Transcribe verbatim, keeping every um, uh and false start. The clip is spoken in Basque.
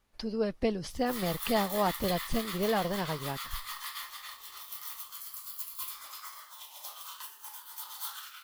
Ulertu du epe luzean merkeago ateratzen direla ordenagailuak.